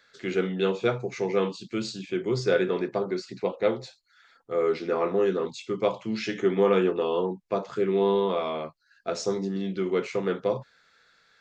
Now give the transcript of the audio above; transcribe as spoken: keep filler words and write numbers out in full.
Ce que j'aime bien faire pour changer un petit peu s'il fait beau, c'est aller dans des parcs de street workout. Euh, généralement, il y en a un petit peu partout. Je sais que moi, là, il y en a un pas très loin, à, à cinq dix minutes de voiture, même pas.